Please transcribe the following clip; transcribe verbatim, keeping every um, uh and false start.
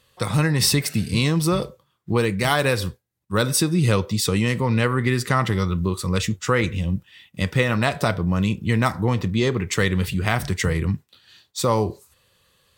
the one hundred sixty M's up with a guy that's relatively healthy, so you ain't gonna never get his contract on the books unless you trade him, and paying him that type of money, you're not going to be able to trade him if you have to trade him. So